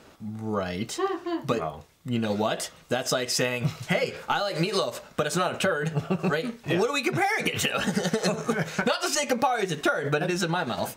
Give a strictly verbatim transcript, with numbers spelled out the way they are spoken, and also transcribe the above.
Right. But oh. you know what? That's like saying, hey, I like meatloaf, but it's not a turd, right? Yeah. What are we comparing it to? Not to say Campari is a turd, but it is in my mouth.